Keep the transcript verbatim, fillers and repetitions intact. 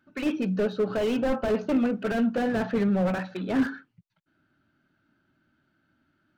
Explícito sugerido aparece muy pronto en la filmografía.